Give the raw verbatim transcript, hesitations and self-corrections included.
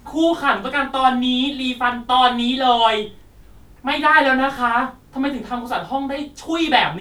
คู่ขันประกันตอนนี้รีฟันตอนนี้เลยไม่ได้แล้วนะคะทำไมถึงทำความสะอาดห้องได้ช่วยแบบนี้